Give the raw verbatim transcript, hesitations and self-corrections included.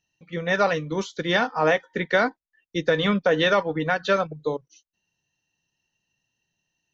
Un pioner de la indústria elèctrica i tenia un taller de bobinatge de motors.